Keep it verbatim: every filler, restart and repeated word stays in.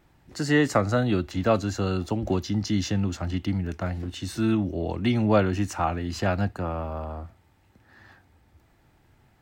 这些厂商有提到这个中国经济陷入长期低迷的担忧，其实我另外的去查了一下那个